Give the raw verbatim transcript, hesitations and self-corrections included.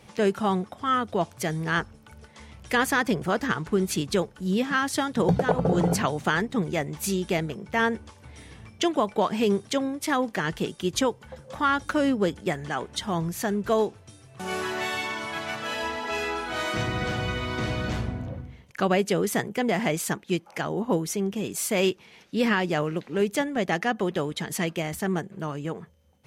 對抗跨國鎮壓。加沙停火談判持續，以哈商討交換囚犯同人質嘅名單。中國國慶中秋假期結束，跨區域人流創新高。各位早晨，今日係十月九號星期四，以下由陸女珍為大家報道詳細嘅新聞內容。